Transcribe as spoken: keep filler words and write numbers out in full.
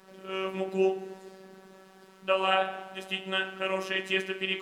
муку. Дала действительно хорошее тесто перекусить.